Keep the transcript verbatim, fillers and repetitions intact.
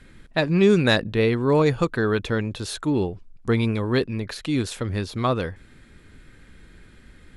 At noon that day, Roy Hooker returned to school, bringing a written excuse from his mother.